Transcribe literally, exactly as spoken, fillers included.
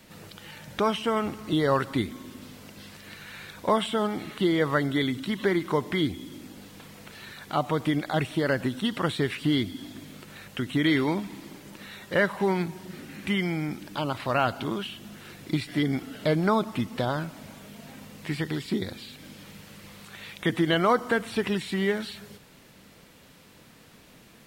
Τόσον η εορτή όσον και η Ευαγγελική περικοπή από την αρχιερατική προσευχή του Κυρίου έχουν την αναφορά τους στην ενότητα της Εκκλησίας, και την ενότητα της Εκκλησίας